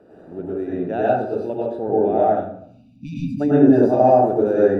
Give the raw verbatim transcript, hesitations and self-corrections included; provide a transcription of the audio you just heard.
with the guys that look for a wire, cleaning this off with a